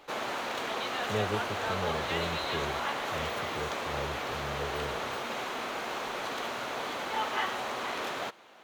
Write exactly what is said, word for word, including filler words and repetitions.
Never become a green tree and to be applied in the world.